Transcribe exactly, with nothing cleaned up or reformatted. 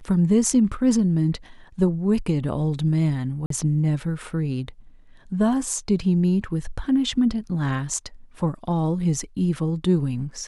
From this imprisonment the wicked old man was never freed. Thus did he meet with punishment at last for all his evil doings.